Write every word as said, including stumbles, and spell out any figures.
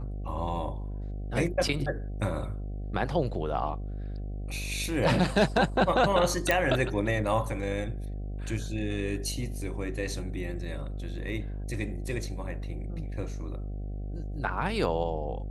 哦，哎，很亲，嗯，蛮痛苦的啊。是哎，通通常是家人在国内，然后可能就是妻子会在身边，这样就是哎，这个这个情况还挺挺特殊的。哪有？